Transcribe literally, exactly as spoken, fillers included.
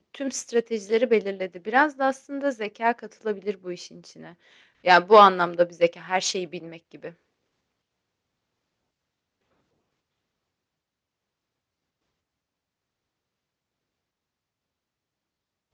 Tüm stratejileri belirledi. Biraz da aslında zekâ katılabilir bu işin içine. Ya, bu anlamda bir zekâ, her şeyi bilmek gibi.